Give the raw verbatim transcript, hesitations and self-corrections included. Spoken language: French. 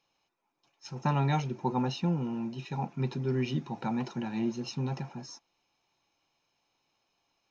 Certains langages de programmation ont différentes méthodologies pour permettre la réalisation d'interfaces.